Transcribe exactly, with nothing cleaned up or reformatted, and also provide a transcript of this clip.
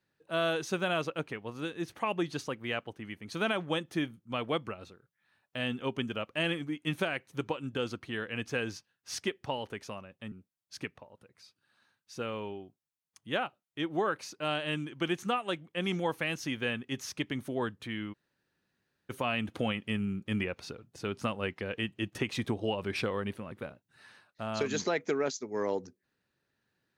Uh, so then I was like, okay, well, it's probably just like the Apple T V thing. So then I went to my web browser and opened it up. And it, in fact, the button does appear and it says skip politics on it and skip politics. So yeah, it works. Uh, and but it's not like any more fancy than it's skipping forward to a defined point in, in the episode. So it's not like uh, it, it takes you to a whole other show or anything like that. Um, so just like the rest of the world,